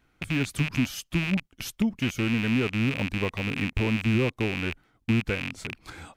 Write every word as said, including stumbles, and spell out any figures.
firs tusind stu- studiesøgende nemlig at vide, om de var kommet ind på en videregående uddannelse.